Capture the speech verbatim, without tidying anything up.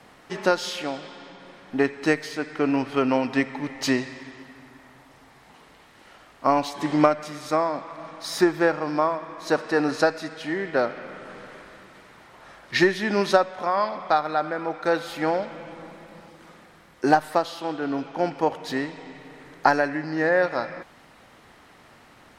Méditation, les textes que nous venons d'écouter, en stigmatisant sévèrement certaines attitudes, Jésus nous apprend par la même occasion la façon de nous comporter à la lumière